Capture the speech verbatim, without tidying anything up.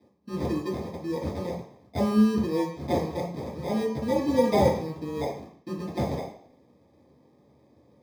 You see, this is the estimate, and these is an estimate, and it may be embarrassing to you.